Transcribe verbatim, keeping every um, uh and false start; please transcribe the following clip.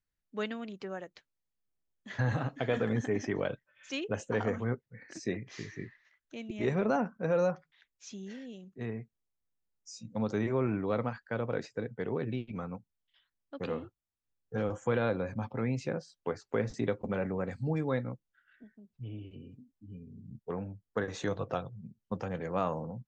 Bueno, bonito y barato. Acá también se dice igual. ¿Sí? Las tres Ah, es bueno, muy... Sí, sí, sí. Y es genial. verdad, es verdad. Sí, Eh, sí, como te digo, el lugar más caro para visitar en Perú es Lima, ¿no? ok. Pero, pero fuera de las demás provincias, pues puedes ir a comer a lugares muy buenos Ujú. y, y por un precio no tan, no tan elevado, ¿no?